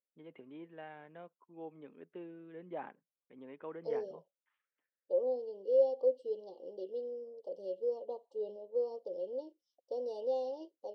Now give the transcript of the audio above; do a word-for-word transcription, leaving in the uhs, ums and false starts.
Nhân vật thiếu nhi là nó gồm những cái từ đơn giản, với những cái câu đơn giản, đúng Ừ. không? Đúng rồi, những cái câu chuyện ngắn để mình có thể vừa đọc truyện và vừa học tiếng Anh ấy, cho nhẹ nhàng ấy. Tại